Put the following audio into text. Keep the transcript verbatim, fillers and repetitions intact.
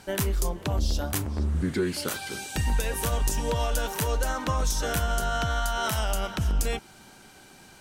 نمیخوام پاشم دیجی سجاد بذار تو حال خودم باشم